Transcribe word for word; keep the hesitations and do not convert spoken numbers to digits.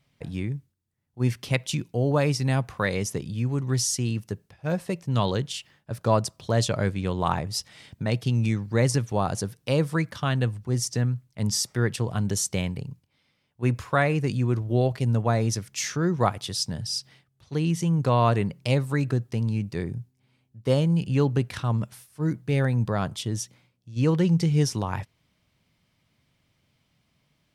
you. We've kept you always in our prayers that you would receive the perfect knowledge of God's pleasure over your lives, making you reservoirs of every kind of wisdom and spiritual understanding. We pray that you would walk in the ways of true righteousness, pleasing God in every good thing you do. Then you'll become fruit-bearing branches, yielding to His life.